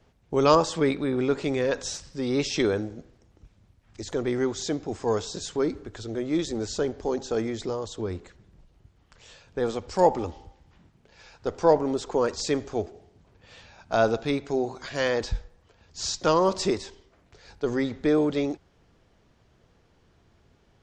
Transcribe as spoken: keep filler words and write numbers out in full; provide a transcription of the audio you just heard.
Well, last week we were looking at the issue, and it's going to be real simple for us this week because I'm going to be using the same points I used last week. There was a problem. The problem was quite simple. Uh, the people had started the rebuilding